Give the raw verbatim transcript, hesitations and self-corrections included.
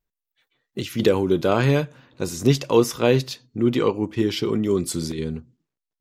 Ich wiederhole daher, dass es nicht ausreicht, nur die Europäische Union zu sehen.